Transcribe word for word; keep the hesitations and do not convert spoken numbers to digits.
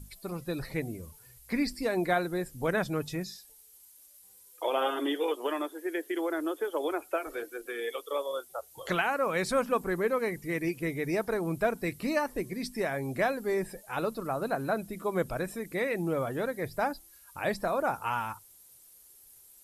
Monstruos del genio. Cristian Gálvez, buenas noches. Hola amigos, bueno, no sé si decir buenas noches o buenas tardes desde el otro lado del charco. Claro, eso es lo primero que, que, que quería preguntarte. ¿Qué hace Cristian Gálvez al otro lado del Atlántico? Me parece que en Nueva York estás a esta hora. A...